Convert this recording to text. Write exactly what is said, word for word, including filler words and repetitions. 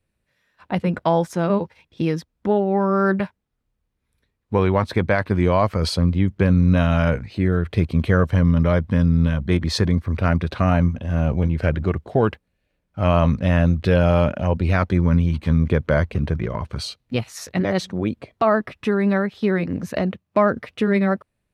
I think also he is bored. Well, he wants to get back to the office, and you've been uh, here taking care of him, and I've been uh, babysitting from time to time uh, when you've had to go to court. Um, and uh, I'll be happy when he can get back into the office. Yes, and next week. Bark during our hearings and bark during our